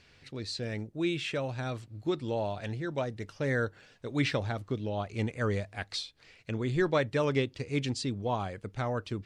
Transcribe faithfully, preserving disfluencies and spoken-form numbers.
Actually saying we shall have good law and hereby declare that we shall have good law in Area X. And we hereby delegate to Agency Y the power to